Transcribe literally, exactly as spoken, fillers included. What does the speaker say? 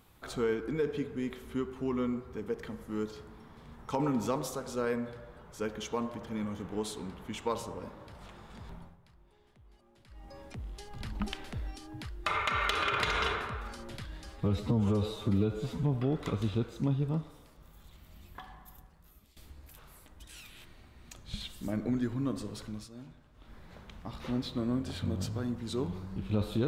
Aktuell in der Peak Week für Polen. Der Wettkampf wird kommenden Samstag sein. Seid gespannt, wir trainieren heute Brust und viel Spaß dabei. Weißt du noch, was du letztes Mal wog, als ich letztes Mal hier war? Ich meine um die hundert, sowas kann das sein. achtundneunzig, neunundneunzig, hundertzwei, irgendwie so. Wie viel hast du jetzt?